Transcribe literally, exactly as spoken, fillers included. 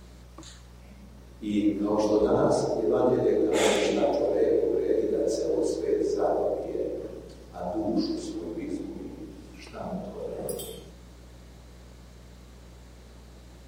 I kao što danas Evanđelje kaže šta čovjek uredi da se ovo svet zabavije, a dušu svoju izgubi, šta mu to radi?